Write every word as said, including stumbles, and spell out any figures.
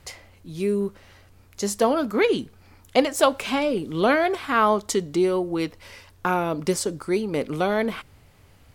you just don't agree. And it's okay. Learn how to deal with um, disagreement. Learn